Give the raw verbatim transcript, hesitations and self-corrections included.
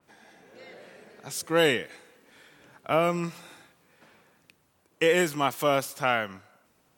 That's great. Um, it is my first time